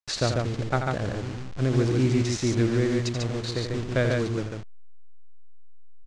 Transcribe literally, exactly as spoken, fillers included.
stuff back then, and it was easy to see the really terrible state of affairs with them.